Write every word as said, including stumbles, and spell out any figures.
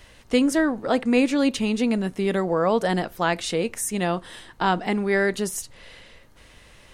things are like majorly changing in the theater world and at Flag Shakes, you know, um, and we're just